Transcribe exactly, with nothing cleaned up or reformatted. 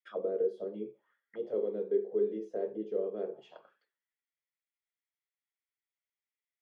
خبررسانی میتواند به کلی سرگیجه‌آور بشود.